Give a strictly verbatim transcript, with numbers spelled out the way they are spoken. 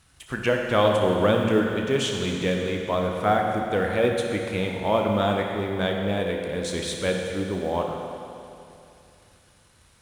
Projectiles were rendered additionally deadly by the fact that their heads became automatically magnetic as they sped through the water.